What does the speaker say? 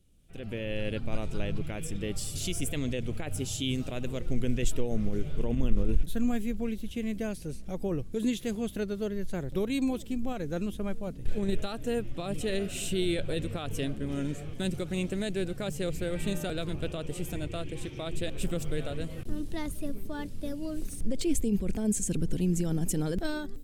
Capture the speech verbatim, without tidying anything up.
Trebuie reparat la educație, deci și sistemul de educație și, într-adevăr, cum gândește omul, românul. Să nu mai fie politicienii de astăzi, acolo. Sunt niște hoți trădători de țară. Dorim o schimbare, dar nu se mai poate. Unitate, pace și educație, în primul rând. Pentru că prin intermediul educației o să reușim să le avem pe toate, și sănătate, și pace, și prosperitate. Îmi place foarte mult. De ce este important să sărbătorim Ziua Națională? Uh.